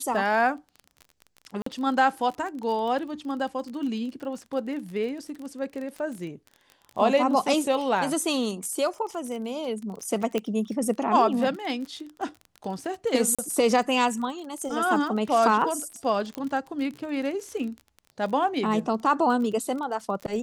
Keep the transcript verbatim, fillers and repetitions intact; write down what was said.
tá? Eu vou te mandar a foto agora e vou te mandar a foto do link para você poder ver. Eu sei que você vai querer fazer. Olha então, tá aí no bom. seu mas, celular. Mas assim, se eu for fazer mesmo, você vai ter que vir aqui fazer para mim. Obviamente. Né? Com certeza. Você já tem as manhas, né? Você já uhum, sabe como é que pode faz. Cont- pode contar comigo que eu irei sim. Tá bom, amiga? Ah, então tá bom, amiga. Você manda a foto aí